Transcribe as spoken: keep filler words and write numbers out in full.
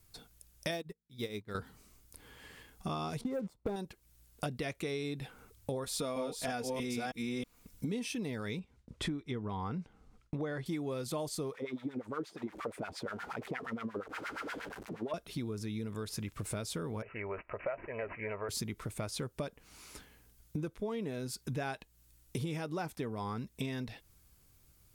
Ed Yeager. Uh, he had spent a decade or so as a missionary to Iran, where he was also a university professor. I can't remember what he was a university professor, what he was professing as a university professor, but the point is that he had left Iran, and